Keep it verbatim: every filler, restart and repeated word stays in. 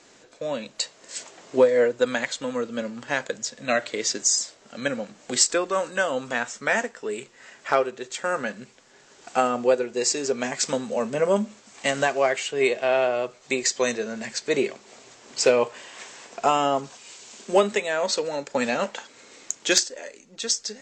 point where the maximum or the minimum happens. In our case, it's a minimum. We still don't know mathematically how to determine um, whether this is a maximum or minimum, and that will actually uh, be explained in the next video. So, um, one thing I also want to point out, just, just